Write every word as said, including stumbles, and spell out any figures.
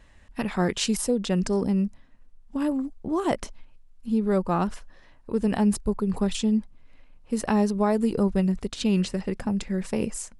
At heart, she's so gentle and... Why, what? He broke off, with an unspoken question, his eyes widely open at the change that had come to her face.